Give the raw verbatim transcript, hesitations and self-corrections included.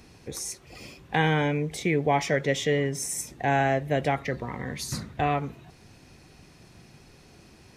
um, to wash our dishes, uh, the Doctor Bronner's. Um,